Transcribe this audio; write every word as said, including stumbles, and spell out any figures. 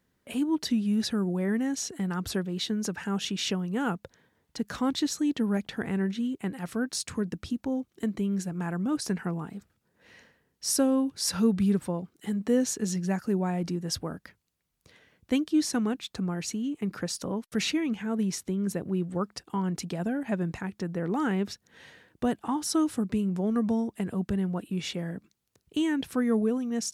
able to use her awareness and observations of how she's showing up to consciously direct her energy and efforts toward the people and things that matter most in her life. So, so beautiful, and this is exactly why I do this work. Thank you so much to Marcy and Crystal for sharing how these things that we've worked on together have impacted their lives, but also for being vulnerable and open in what you share, and for your willingness